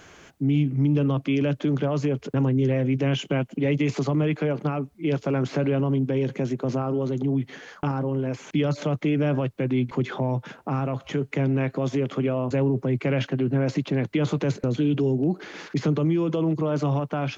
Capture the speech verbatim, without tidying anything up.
mi mindennapi életünkre azért nem annyira evidens, mert ugye egyrészt az amerikaiaknál értelemszerűen, amint beérkezik az áru, az egy új áron lesz piacra téve, vagy pedig, hogyha árak csökkennek azért, hogy az európai kereskedők ne veszítsenek piacot, ez az ő dolguk. Viszont a mi oldalunkra ez a hatás